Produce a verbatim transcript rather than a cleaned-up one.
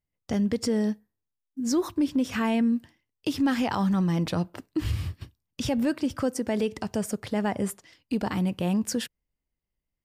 dann bitte sucht mich nicht heim. Ich mache ja auch noch meinen Job. Ich habe wirklich kurz überlegt, ob das so clever ist, über eine Gang zu sprechen.